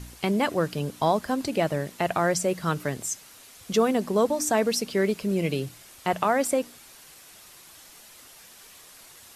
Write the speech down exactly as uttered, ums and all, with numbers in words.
and networking all come together at R S A Conference. Join a global cybersecurity community at R S A